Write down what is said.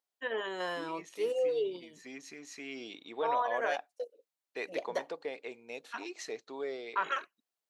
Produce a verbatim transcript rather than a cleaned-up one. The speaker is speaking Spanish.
Ah, Sí, sí, sí, okey. sí, sí, sí. Y bueno, No, no, no, ahora esto te te mira, da comento que en ajá, Netflix ajá. estuve